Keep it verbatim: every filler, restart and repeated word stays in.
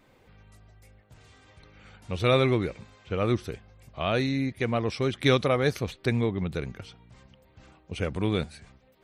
No será del gobierno, será de usted. Ay, qué malos sois, que otra vez os tengo que meter en casa. O sea, prudencia.